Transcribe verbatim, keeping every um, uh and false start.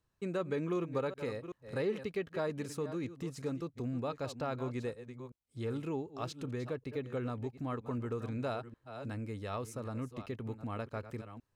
ಇಂದ ಬೆಂಗಳೂರಿಗೆ ಬರಕ್ಕೆ ರೈಲ್ ಟಿಕೆಟ್ ಕಾಯ್ದಿರಿಸೋದು ಇತ್ತೀಚೆಗಂತೂ ತುಂಬಾ ಕಷ್ಟ ಆಗೋಗಿದೆ. ಎಲ್ರೂ ಅಷ್ಟು ಬೇಗ ಟಿಕೆಟ್ಗಳ್ನ ಬುಕ್ ಮಾಡ್ಕೊಂಡ್ ಬಿಡೋದ್ರಿಂದ ನಂಗೆ ಯಾವ್ ಸಲನೂ ಟಿಕೆಟ್ ಬುಕ್ ಮಾಡಕ್ಕಾಗ್ತಿಲ್ಲ.